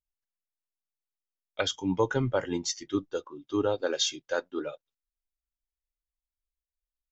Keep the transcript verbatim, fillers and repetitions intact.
Es convoquen per l'Institut de Cultura de la ciutat d'Olot.